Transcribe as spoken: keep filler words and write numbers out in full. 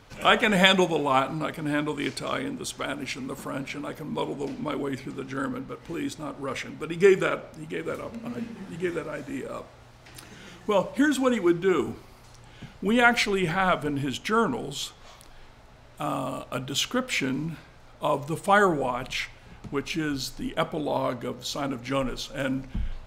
I can handle the Latin, I can handle the Italian, the Spanish, and the French, and I can muddle the, my way through the German, but please, not Russian. But he gave that, he gave that up. He gave that idea up. Well, here's what he would do. We actually have in his journals uh, a description of the Fire Watch, which is the epilogue of Sign of Jonas. And